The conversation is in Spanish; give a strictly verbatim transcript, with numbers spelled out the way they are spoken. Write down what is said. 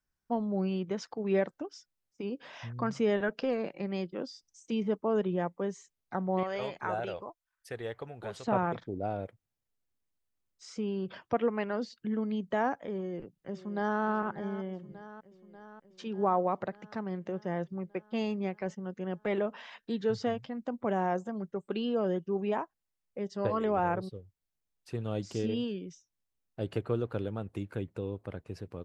como muy descubiertos, ¿sí? Mm, Considero que en ellos sí se podría, pues, a sí, modo no, de claro. abrigo, Sería como un caso usar. particular. Sí, por lo menos Lunita eh, es una eh, chihuahua prácticamente, o sea, es muy pequeña, casi no tiene pelo, y yo sé Ujú. que en temporadas de mucho frío, de lluvia, eso le va a dar, Peligroso. Si no, hay que, sí, hay que colocarle mantica y todo para que se pueda